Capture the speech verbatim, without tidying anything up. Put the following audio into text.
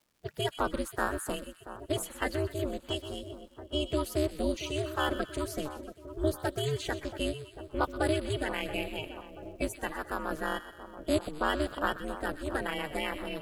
کے قبرستان سے اس حجم کی مٹی کی اینٹوں سے دو شیرخوار بچوں سے مستطیل شکل کے مقبرے بھی بنائے گئے ہیں۔ اس طرح کا مزار ایک بالغ آدمی کا بھی بنایا گیا ہے۔